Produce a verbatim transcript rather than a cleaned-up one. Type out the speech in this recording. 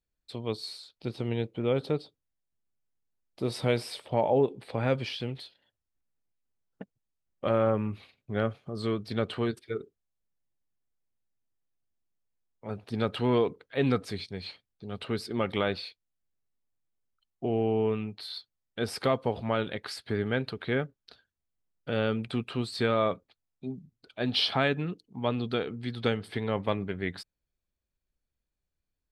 sowas determiniert bedeutet. Das heißt vorau vorherbestimmt. Ähm, ja, also die Natur ist ja, die Natur ändert sich nicht. Die Natur ist immer gleich. Und es gab auch mal ein Experiment, okay? Ähm, du tust ja entscheiden, wann du de wie du deinen Finger wann bewegst.